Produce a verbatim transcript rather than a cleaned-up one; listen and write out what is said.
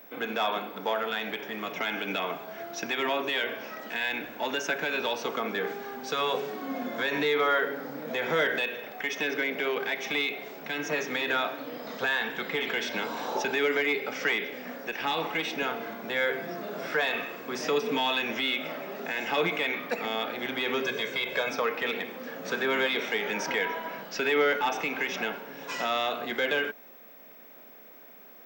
Vrindavan, the borderline between Mathura and Vrindavan. So they were all there, and all the Sakhas has also come there. So when they were, they heard that Krishna is going to, actually Kansa has made a plan to kill Krishna. So they were very afraid that how Krishna, their friend, who is so small and weak, and how he can, uh, he will be able to defeat Kansa or kill him. So they were very afraid and scared. So they were asking Krishna, uh, you better